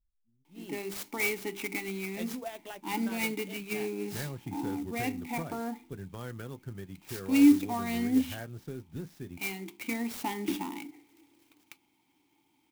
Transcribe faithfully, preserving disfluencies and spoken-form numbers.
the sprays that you're going to use. Like I'm going to use now she says uh, red pepper, price, but environmental committee chair squeezed orange, says this city and pure sunshine.